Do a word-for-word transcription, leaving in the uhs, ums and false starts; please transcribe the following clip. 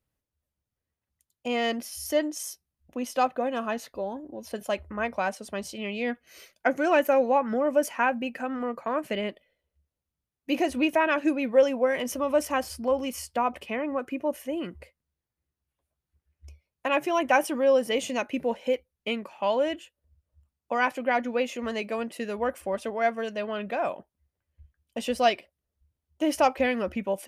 And since we stopped going to high school, well, since, like, my class was my senior year, I've realized that a lot more of us have become more confident because we found out who we really were, and some of us have slowly stopped caring what people think. And I feel like that's a realization that people hit in college or after graduation when they go into the workforce or wherever they wanna go. It's just like, they stop caring what people